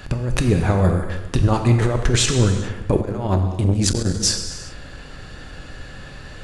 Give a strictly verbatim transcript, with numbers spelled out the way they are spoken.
Dorothea, however, did not interrupt her story, but went on in these words.